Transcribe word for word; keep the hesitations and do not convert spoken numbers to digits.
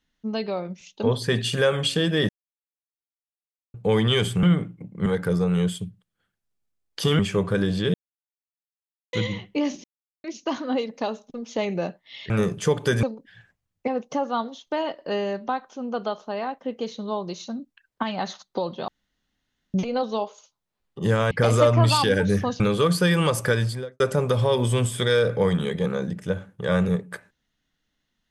da O görmüştüm. seçilen bir şey değil. Oynuyorsun ve kazanıyorsun. Kimmiş o kaleci? Ya işte hayır, kastım şeydi. Yani çok da Evet, kazanmış ve e, baktığında dataya kırk yaşında olduğu için en yaş futbolcu. Dinozor. yani Ya işte kazanmış kazanmış yani. sonuçta. Dinozor sayılmaz. Kaleciler zaten daha uzun süre oynuyor genellikle. Yani